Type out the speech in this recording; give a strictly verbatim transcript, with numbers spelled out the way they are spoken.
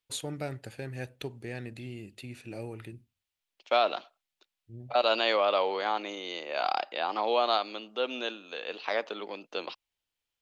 أسوان بقى أنت فاهم هي التوب يعني دي تيجي في الأول كده. فعلا. مم. فعلا ايوه، لو يعني يعني هو انا من ضمن ال- الحاجات اللي كنت